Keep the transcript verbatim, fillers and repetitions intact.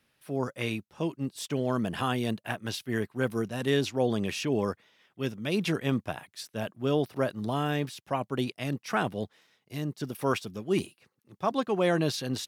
for a potent storm and high-end atmospheric river that is rolling ashore with major impacts that will threaten lives, property, and travel into the first of the week. Public awareness and